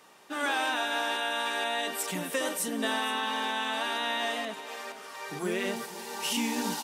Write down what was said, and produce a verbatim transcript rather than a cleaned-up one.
Rides can fill tonight with you.